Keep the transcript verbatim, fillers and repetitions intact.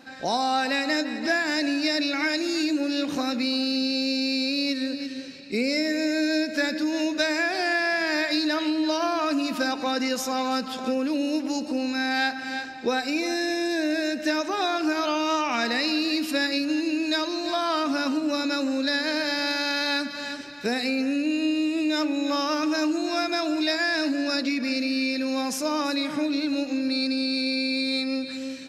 قال نبأني العليم الخبير إن تتوبا إلى الله فقد صغت قلوبكما وإن تظاهرا عليه فإن الله هو مولاه فإن الله هو مولاه وجبريل وصالح المؤمنين